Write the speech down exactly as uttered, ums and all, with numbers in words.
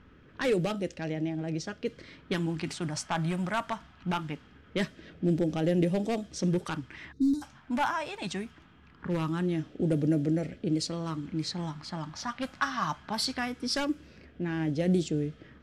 Ayo bangkit kalian yang lagi sakit, yang mungkin sudah stadium berapa, bangkit ya. Mumpung kalian di Hong Kong, sembuhkan. Mbak, Mbak A ini cuy, ruangannya udah bener-bener ini selang, ini selang, selang. Sakit apa sih Kak Itisam? Nah jadi cuy,